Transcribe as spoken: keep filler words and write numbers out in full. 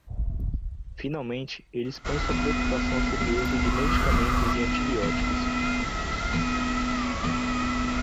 Finalmente, ele expõe sua preocupação sobre o uso de medicamentos e antibióticos.